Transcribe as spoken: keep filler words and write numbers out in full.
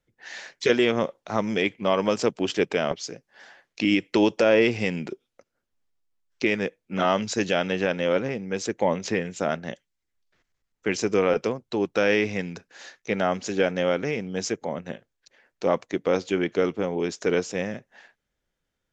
चलिए ह- हम एक नॉर्मल सा पूछ लेते हैं आपसे कि तोताए हिंद के न- नाम से जाने जाने वाले इनमें से कौन से इंसान हैं। फिर से दोहराता हूँ, तोताए हिंद के नाम से जाने वाले इनमें से कौन है। तो आपके पास जो विकल्प हैं वो इस तरह से हैं।